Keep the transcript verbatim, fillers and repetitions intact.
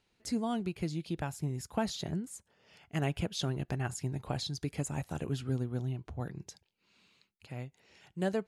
too long because you keep asking these questions. And I kept showing up and asking the questions because I thought it was really, really important. Okay. Another